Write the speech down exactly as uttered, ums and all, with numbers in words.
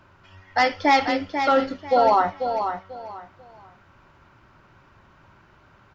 but can be voted for.